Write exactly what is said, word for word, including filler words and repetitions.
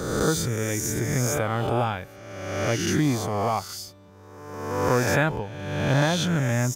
Earth relates to things that aren't alive, like trees or rocks. For example, imagine a man